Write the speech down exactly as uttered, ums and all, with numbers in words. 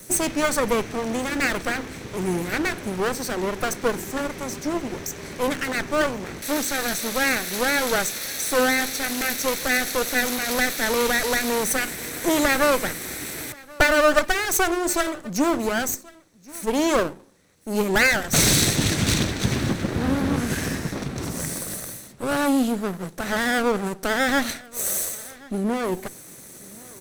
Municipios de Cundinamarca, en IDEAM activó sus alertas por fuertes lluvias. En Anapoima, Fusagasugá, Guaguas, Soacha, Machetato, Calma, La Calera, La Mesa y La Vega. Para Bogotá se anuncian lluvias, frío y heladas. Ay, Bogotá, Bogotá. Y no